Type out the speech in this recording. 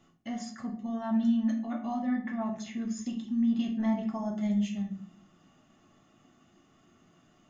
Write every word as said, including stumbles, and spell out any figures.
scopolamine or other drugs should seek immediate medical attention.